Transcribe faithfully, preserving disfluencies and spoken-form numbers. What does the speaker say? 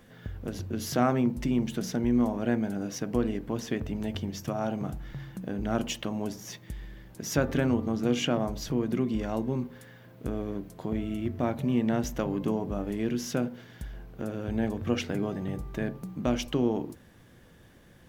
Samim tim što sam imao vremena da se bolje posvetim nekim stvarima, naročito muzici. Sad trenutno završavam svoj drugi album koji ipak nije nastao u doba virusa, nego prošle godine, te baš to